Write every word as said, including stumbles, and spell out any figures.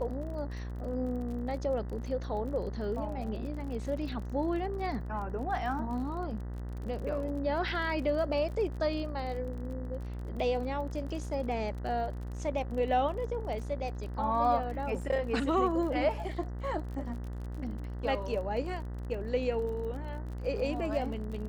cũng ừm, nói chung là cũng thiếu thốn đủ thứ, nhưng mà Ồ. nghĩ ra ngày xưa đi học vui lắm nha. Ờ đúng vậy á. Ôi, được, Kiểu nhớ hai đứa bé tí ti mà đèo nhau trên cái xe đạp, ờ, xe đạp người lớn đó chứ không phải xe đạp trẻ con bây Ờ, giờ đâu. ngày xưa ngày xưa mình cũng thế. Là Kiểu kiểu ấy ha, kiểu liều ha. Ý ý đúng bây giờ rồi. mình mình